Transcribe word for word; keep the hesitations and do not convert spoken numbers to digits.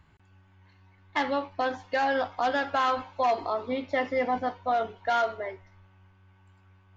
Havoc was going on about a form of New Jersey municipal government.